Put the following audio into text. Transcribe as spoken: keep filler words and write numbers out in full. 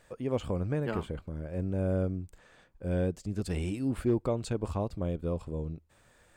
Je was gewoon het manager, ja. zeg maar. En um, uh, het is niet dat we heel veel kansen hebben gehad, maar je hebt wel gewoon